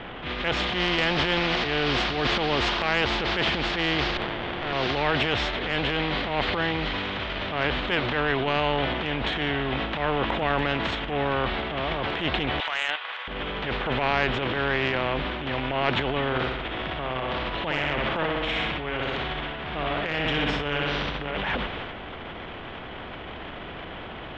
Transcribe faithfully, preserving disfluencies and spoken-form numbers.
S G engine is Wartsilla's highest efficiency, uh, largest engine offering. Uh, it fit very well into our requirements for uh, a peaking plant. It provides a very uh, you know, modular uh, plant approach with uh, engines that, that